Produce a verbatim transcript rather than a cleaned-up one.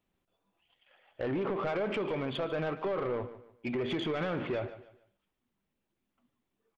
El viejo jarocho comenzó a tener corro, y creció su ganancia.